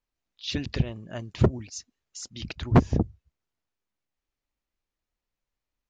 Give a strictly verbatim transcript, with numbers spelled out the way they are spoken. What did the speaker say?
Children and fools speak truth.